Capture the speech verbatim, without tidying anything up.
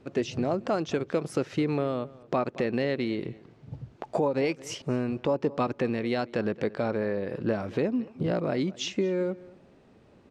parte și în alta, încercăm să fim parteneri corecți în toate parteneriatele pe care le avem, iar aici